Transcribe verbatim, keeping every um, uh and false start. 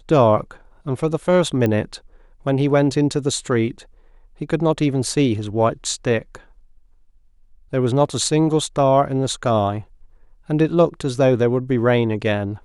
dark, and for the first minute, when he went into the street, he could not even see his white stick. There was not a single star in the sky, and it looked as though there would be rain again.